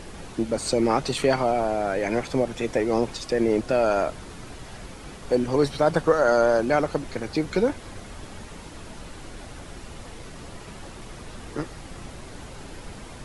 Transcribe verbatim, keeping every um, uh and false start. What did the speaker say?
بس ما قعدتش فيها يعني، رحت مرتين تقريبا ما رحتش تاني. انت الهوبيز بتاعتك آه، ليها علاقه بالكاراتيه كده؟